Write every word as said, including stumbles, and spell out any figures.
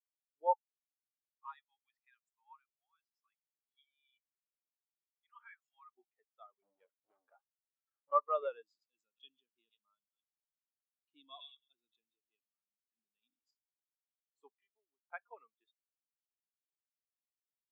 what I've always kind of thought it was, is like, he, you know how horrible kids are when you're younger? My brother is, is a ginger-haired man, like, came up as a ginger-haired man in the nineties. So people would pick on him just